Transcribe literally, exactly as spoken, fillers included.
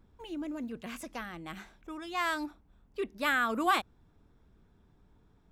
มีมันวันหยุดราชการนะรู้หรือยังหยุดยาวด้วย